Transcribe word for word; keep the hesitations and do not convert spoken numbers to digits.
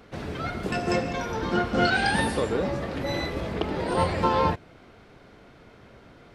Co sorry?